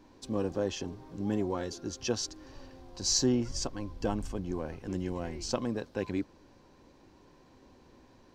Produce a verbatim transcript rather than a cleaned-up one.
Its motivation in many ways is just to see something done for Niue in the Niue, something that they can be